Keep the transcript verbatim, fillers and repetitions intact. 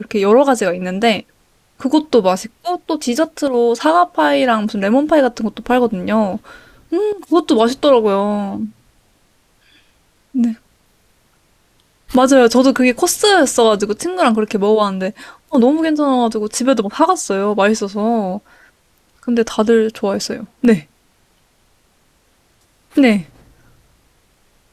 이렇게 여러 가지가 있는데 그것도 맛있고 또 디저트로 사과파이랑 무슨 레몬파이 같은 것도 팔거든요. 음, 그것도 맛있더라고요. 네. 맞아요. 저도 그게 코스였어가지고 친구랑 그렇게 먹어봤는데 어, 너무 괜찮아가지고 집에도 막 사갔어요. 맛있어서. 근데 다들 좋아했어요. 네. 네.